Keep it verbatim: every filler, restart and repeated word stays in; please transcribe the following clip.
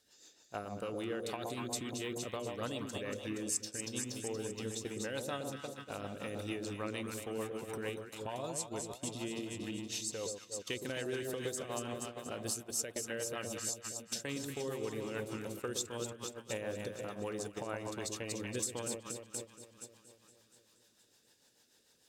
Um, but we are talking to Jake about running today. He is training for the New York City Marathon, um, and he is running for a great cause with P G A Reach. So Jake and I really focus on, uh, this is the second marathon he's trained for, what he learned from the first one, and um, what he's applying to his training in this one.